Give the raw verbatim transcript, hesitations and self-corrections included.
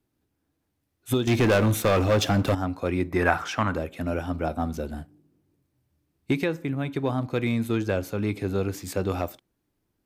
زوجی که در اون سالها چند تا همکاری درخشان رو در کنار هم رقم زدن. یکی از فیلم‌هایی که با همکاری این زوج در سال هزار و سیصد و هفتاد